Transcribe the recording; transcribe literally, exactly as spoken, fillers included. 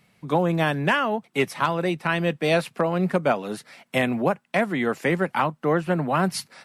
going on now. It's holiday time at Bass Pro and Cabela's, and whatever your favorite outdoorsman wants,